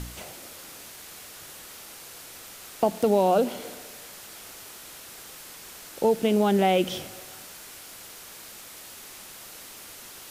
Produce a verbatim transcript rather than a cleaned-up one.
up the wall, opening one leg,